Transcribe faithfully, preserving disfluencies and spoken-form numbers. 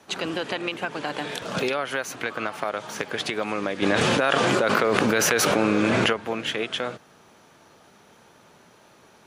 Când termin facultatea? Eu aș vrea să plec în afară, se câștigă mult mai bine, dar dacă găsesc un job bun și aici,